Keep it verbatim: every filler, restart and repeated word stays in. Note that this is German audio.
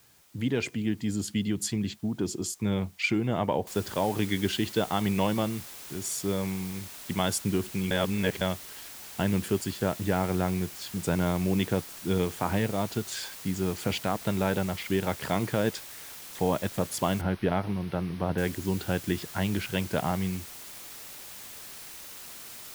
widerspiegelt dieses Video ziemlich gut. Es ist eine schöne, aber auch sehr traurige Geschichte. Armin Neumann ist, ähm, die meisten dürften ihn werden, er einundvierzig Jahre lang mit, mit seiner Monika äh, verheiratet. Diese verstarb dann leider nach schwerer Krankheit vor etwa zweieinhalb Jahren und dann war der gesundheitlich eingeschränkte Armin